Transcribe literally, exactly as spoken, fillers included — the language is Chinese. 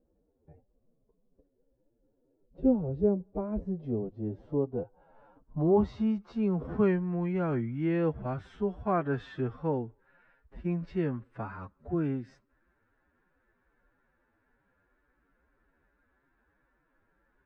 就好像八十九节说的，摩西进会幕要与耶和华说话的时候，听见法柜